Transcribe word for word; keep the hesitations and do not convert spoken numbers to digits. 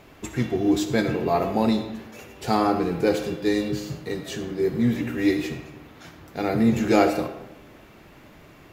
People who are spending a lot of money, time, and investing things into their music creation. And I need you guys to